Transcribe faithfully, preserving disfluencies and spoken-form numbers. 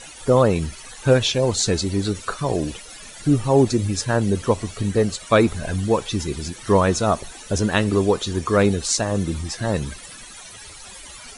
Dying, Herschel says it is of cold. Who holds in his hand the drop of condensed vapour and watches it as it dries up, as an angler watches a grain of sand in his hand?